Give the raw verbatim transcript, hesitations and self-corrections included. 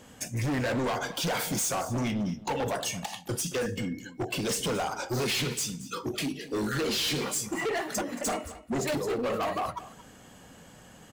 Grenanois qui a fait ça, Noémie, comment vas-tu? Petit L deux, ok, reste là, rejette, ok, rejette. Ok, on va là-bas.